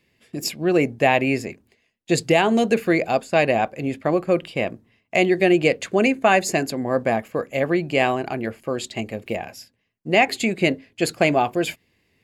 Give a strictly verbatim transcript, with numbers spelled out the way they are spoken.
It's really that easy. Just download the free Upside app and use promo code Kim, and you're going to get twenty-five cents or more back for every gallon on your first tank of gas. Next, you can just claim offers